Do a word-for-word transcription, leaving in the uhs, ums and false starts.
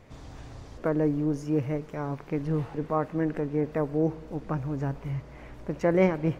पहला यूज़ ये है कि आपके जो डिपार्टमेंट का गेट है वो ओपन हो जाते हैं। तो चलें अभी